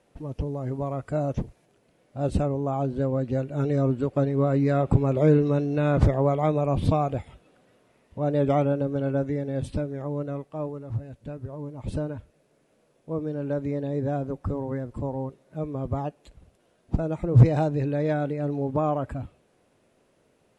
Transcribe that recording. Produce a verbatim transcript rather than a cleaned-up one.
ورحمة الله وبركاته. أسأل الله عز وجل أن يرزقني وإياكم العلم النافع والعمل الصالح، وأن يجعلنا من الذين يستمعون القول فيتبعون أحسنه، ومن الذين إذا ذكروا يذكرون. أما بعد، فنحن في هذه الليالي المباركة